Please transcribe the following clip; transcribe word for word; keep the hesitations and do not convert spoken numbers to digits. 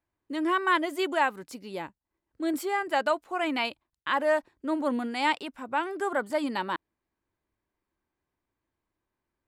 नोंहा मानो जेबो आब्रुथि गैया? मोनसे आनजादआव फरायनाय आरो नम्बर मोन्नाया एफाबां गोब्राब जायो नामा?